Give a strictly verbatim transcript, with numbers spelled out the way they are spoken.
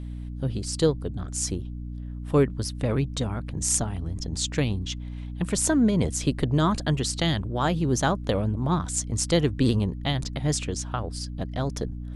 though he still could not see, for it was very dark and silent and strange, and for some minutes he could not understand why he was out there on the moss instead of being in Aunt Esther's house at Elton,